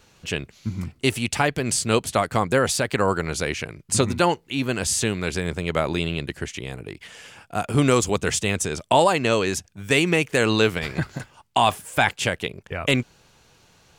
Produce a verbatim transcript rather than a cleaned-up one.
Mm-hmm. If you type in Snopes dot com, they're a secular organization. So mm-hmm. they don't even assume there's anything about leaning into Christianity. Uh, who knows what their stance is? All I know is they make their living off fact-checking. Yep. And